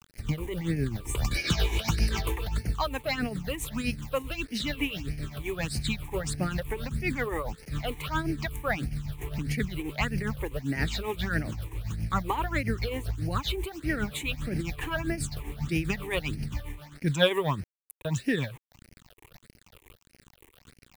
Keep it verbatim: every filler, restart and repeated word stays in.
In the news. On the panel this week, Philippe Joly, U S chief correspondent for Le Figaro, and Tom DeFrank, contributing editor for the National Journal. Our moderator is Washington bureau chief for The Economist, David Redding. Good day, everyone. And here